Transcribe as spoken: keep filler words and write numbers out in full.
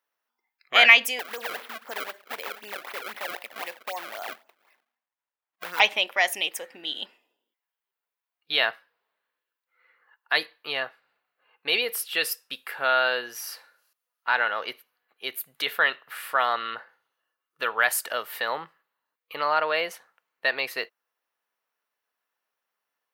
Right. And I do, the way he put it, put it, put it into like a kind of formula, mm-hmm. I think resonates with me. Yeah. I, yeah. Maybe it's just because, I don't know, it, it's different from the rest of film in a lot of ways. That makes it